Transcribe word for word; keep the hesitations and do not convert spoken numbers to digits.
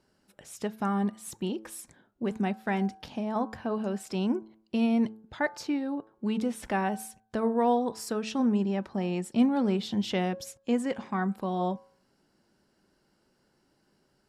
Stefan Speaks with my friend Kale co-hosting. In part two, we discuss the role social media plays in relationships. Is it harmful?